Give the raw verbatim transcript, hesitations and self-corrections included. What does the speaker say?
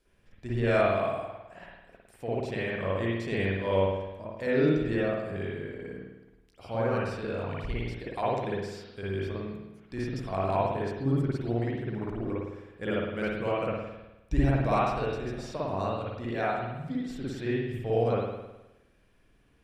det her four chan og eight chan og, og alle de der øh, højreorienterede amerikanske outlets, øh, sådan decentrale outlets uden for de store mediemonopoler, eller hvad det godt er, det har han bare taget til sig så meget, og det er en vild succes i forhold